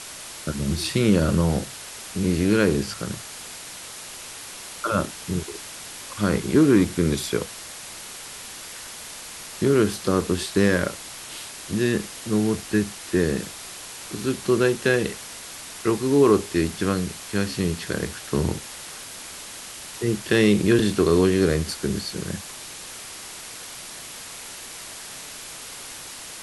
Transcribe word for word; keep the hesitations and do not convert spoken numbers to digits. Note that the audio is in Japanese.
あの、深夜のにじぐらいですかね。から、うんはい、夜行くんですよ。夜スタートして、で、登ってって、ずっとだいたいろく号路っていう一番険しい道から行くと、だいたいよじとかごじぐらいに着くんですよね。